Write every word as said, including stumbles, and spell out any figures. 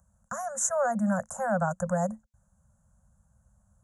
I am sure I do not care about the bread.